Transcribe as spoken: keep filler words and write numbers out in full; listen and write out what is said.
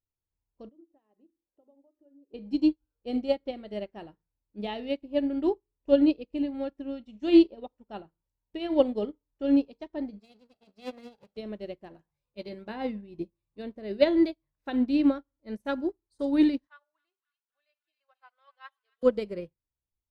ko ɗum saabi toɓo ngo tolni e ɗiɗi e nder temedere kala njaweki hendu ndu tolni e kilométre uji joyi e waktu kala pewol ngol tolni e capanɗe jeeɗiɗi e jeenayi e temedere kala eɗen mbawi wiide yontere welde fandima en sabu so wili ha wuli wuli kili wata nogas e goo degré